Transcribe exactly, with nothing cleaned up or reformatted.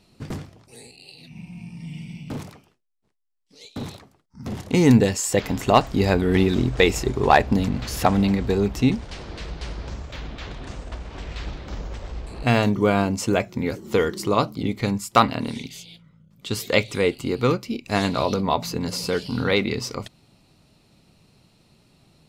In the second slot you have a really basic lightning summoning ability. And when selecting your third slot you can stun enemies. Just activate the ability and all the mobs in a certain radius of